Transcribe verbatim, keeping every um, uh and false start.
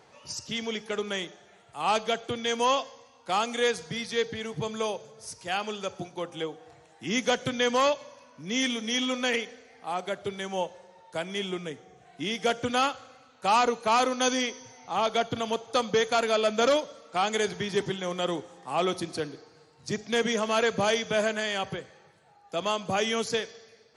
స్కీములు ఇక్కడున్నాయి, ఆ గట్టునేమో కాంగ్రెస్ బీజేపీ రూపంలో స్కాములు తప్ప ఇంకోట్లేవు. ఈ గట్టునేమో నీళ్లు నీళ్లున్నాయి, ఆ గట్టునేమో కన్నీళ్లున్నాయి. ఈ గట్టున కారు కారున్నది, ఆ గట్టున మొత్తం బేకారుగాళ్ళందరూ కాంగ్రెస్ బీజేపీలోనే ఉన్నారు. ఆలోచించండి. जितने भी हमारे भाई बहन हैं यहाँ पे, तमाम भाइयों से